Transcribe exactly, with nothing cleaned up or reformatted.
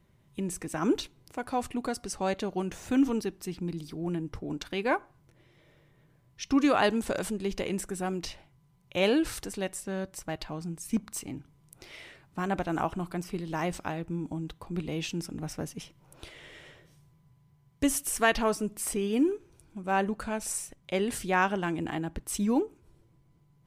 Insgesamt verkauft Lucas bis heute rund fünfundsiebzig Millionen Tonträger. Studioalben veröffentlicht er insgesamt elf, das letzte zweitausendsiebzehn. Waren aber dann auch noch ganz viele Live-Alben und Compilations und was weiß ich. Bis zweitausendzehn war Lucas elf Jahre lang in einer Beziehung.